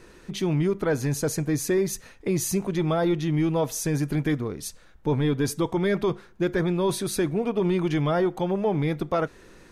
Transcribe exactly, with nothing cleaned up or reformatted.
vinte e um mil trezentos e sessenta e seis, em cinco de maio de mil novecentos e trinta e dois. Por meio desse documento, determinou-se o segundo domingo de maio como momento para